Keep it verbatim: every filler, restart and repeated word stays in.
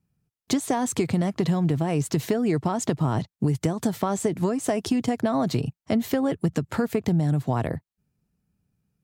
Just ask your connected home device to fill your pasta pot with Delta Faucet Voice I Q technology and fill it with the perfect amount of water.